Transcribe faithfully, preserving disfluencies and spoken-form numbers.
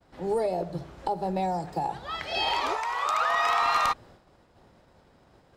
rib of America.